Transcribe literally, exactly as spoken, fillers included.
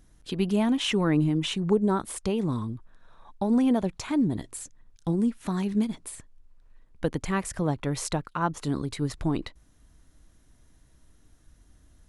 She began assuring him she would not stay long. Only another ten minutes. Only five minutes. But the tax collector stuck obstinately to his point.